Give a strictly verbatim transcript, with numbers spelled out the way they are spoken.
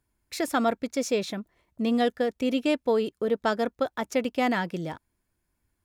ക്ഷ സമർപ്പിച്ച ശേഷം നിങ്ങൾക്ക് തിരികെ പോയി ഒരു പകർപ്പ് അച്ചടിക്കാനാകില്ല.